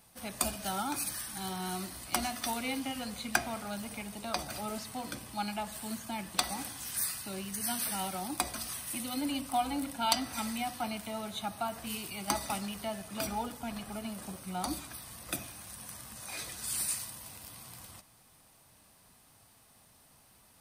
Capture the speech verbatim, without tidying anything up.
Pepper தான். ஏன்னா coriander அந்த சில்லி பவுடர் வந்து கிட்டத்தட்ட ஒரு spoon one and half spoons தான் எடுத்துருக்கோம். ஸோ இதுதான் காரம். இது வந்து நீங்கள் குழந்தைங்களுக்கு காரம் கம்மியாக பண்ணிவிட்டு ஒரு சப்பாத்தி எதாவது பண்ணிவிட்டு அதுக்குள்ளே ரோல் பண்ணி கூட நீங்கள் கொடுக்கலாம்.